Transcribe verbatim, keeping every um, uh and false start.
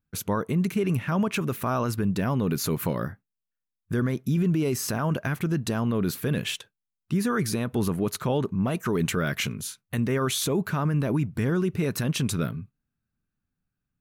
bar indicating how much of the file has been downloaded so far. There may even be a sound after the download is finished. These are examples of what's called micro-interactions, and they are so common that we barely pay attention to them.